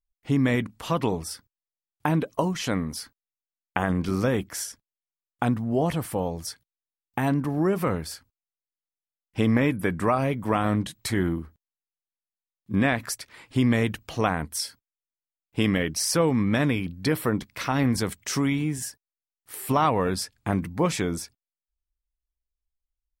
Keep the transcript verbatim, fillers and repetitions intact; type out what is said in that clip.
He made puddles, and oceans, and lakes, and waterfalls, and rivers. He made the dry ground too. Next, he made plants. He made so many different kinds of trees, flowers, and bushes